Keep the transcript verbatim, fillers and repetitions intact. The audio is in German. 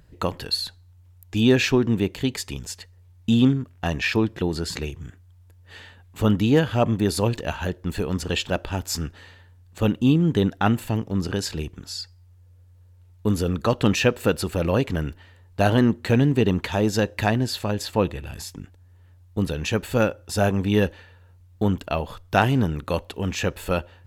Gottes. Dir schulden wir Kriegsdienst, ihm ein schuldloses Leben. Von dir haben wir Sold erhalten für unsere Strapazen, von ihm den Anfang unseres Lebens. Unseren Gott und Schöpfer zu verleugnen, darin können wir dem Kaiser keinesfalls Folge leisten. Unseren Schöpfer, sagen wir, und auch deinen Gott und Schöpfer